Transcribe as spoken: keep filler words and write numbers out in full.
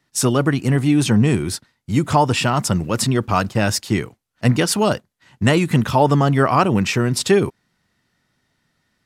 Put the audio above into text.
Celebrity interviews or news, you call the shots on what's in your podcast queue. And guess what? Now you can call them on your auto insurance too.